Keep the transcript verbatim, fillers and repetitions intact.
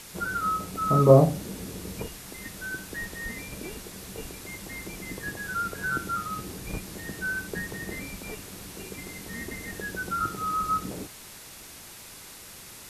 삼 번.